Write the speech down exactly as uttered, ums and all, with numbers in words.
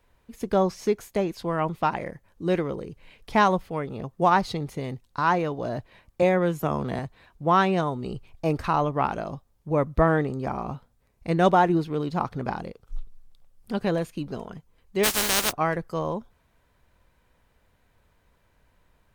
Weeks ago, six states were on fire, literally. California, Washington, Iowa, Arizona, Wyoming, and Colorado were burning, y'all. And nobody was really talking about it. Okay, let's keep going. There's another article.